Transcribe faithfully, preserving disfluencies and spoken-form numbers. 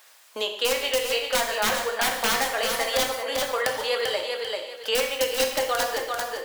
நீ கேள்விகள் கேட்காததால் உன்னால் பாடங்களை சரியாக புரிந்து கொள்ள முடியவில்லை. கேள்விகள் கேட்க தொடங்கு தொடங்கு